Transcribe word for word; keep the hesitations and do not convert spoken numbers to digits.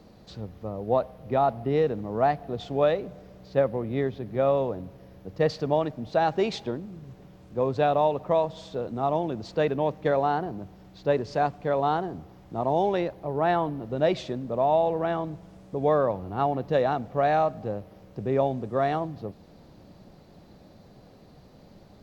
of uh, what God did in a miraculous way several years ago, and the testimony from Southeastern goes out all across uh, not only the state of North Carolina and the state of South Carolina, and not only around the nation, but all around the world. And I want to tell you, I'm proud uh, to be on the grounds of